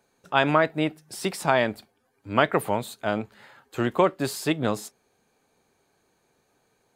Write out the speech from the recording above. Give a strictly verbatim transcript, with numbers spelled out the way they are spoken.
I might need six high-end microphones, and to record these signals